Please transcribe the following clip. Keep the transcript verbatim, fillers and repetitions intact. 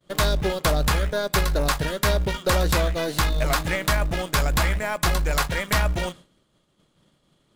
Treme a bunda, ela treme a bunda, ela treme a bunda, ela joga junto. Ela treme a bunda, ela treme a bunda, ela treme a bunda.